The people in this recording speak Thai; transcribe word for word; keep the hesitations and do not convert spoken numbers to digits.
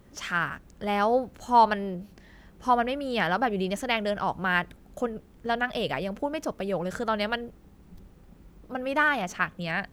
ฉากแล้วพอมันพอมันไม่มีอ่ะแล้วแบบอยู่ดีนักแสดงเดินออกมาคนแล้วนางเอกอ่ะยังพูดไม่จบประโยคเลยคือตอนนี้มันมันไม่ได้อ่ะฉากเนี้ย